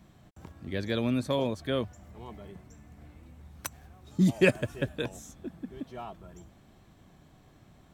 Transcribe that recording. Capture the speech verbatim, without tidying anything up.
You guys got to win this hole. Let's go. Come on, buddy. Yes. Oh, that's it, Cole. Good job, buddy.